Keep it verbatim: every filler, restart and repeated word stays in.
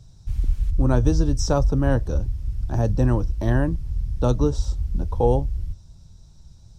When I visited South America, I had dinner with Aaron, Douglas, Nicole,